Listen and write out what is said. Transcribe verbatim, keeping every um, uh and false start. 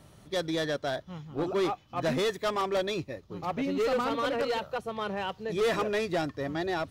क्या दिया जाता है, वो कोई दहेज का मामला नहीं है। कोई अभी ये सामान है, आपका सामान है, आपने ये हम नहीं जानते हैं। मैंने आप